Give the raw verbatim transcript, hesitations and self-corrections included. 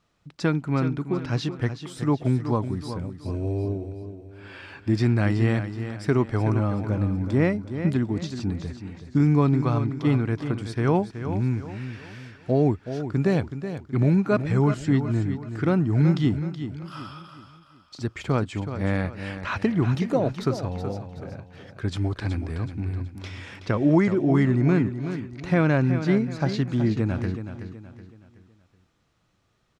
직장 그만두고 다시 백수로 공부하고 있어요. 오. 늦은 나이에 새로 병원에 가는 게 힘들고 지치는데 응원과 함께 이 노래 틀어주세요. 음. 오, 근데 뭔가 배울 수 있는 그런 용기 진짜 필요하죠. 예, 다들 용기가 없어서 그러지 못하는데요. 음. 자, 오일오일님은 태어난 지 사십이 일 된 아들